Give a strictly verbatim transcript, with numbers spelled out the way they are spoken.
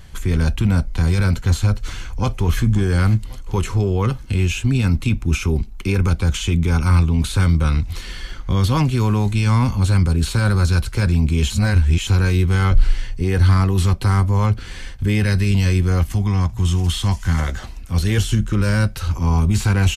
féle tünettel jelentkezhet, attól függően, hogy hol és milyen típusú érbetegséggel állunk szemben. Az angiológia az emberi szervezet keringés nervvisereivel, érhálózatával, véredényeivel foglalkozó szakág. Az érszűkület, a viszeres